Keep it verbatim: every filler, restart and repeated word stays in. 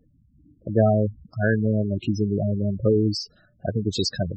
a guy, Iron Man, like he's in the Iron Man pose. I think it's just kind of